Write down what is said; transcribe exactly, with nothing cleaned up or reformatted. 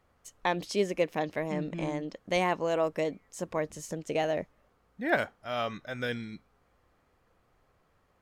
um, she's a good friend for him, mm-hmm. and they have a little good support system together. Yeah, um, and then